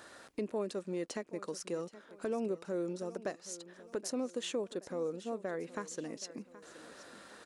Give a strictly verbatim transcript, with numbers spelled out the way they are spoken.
In point of mere technical skill, her longer poems are the best, but some of the shorter poems are very fascinating.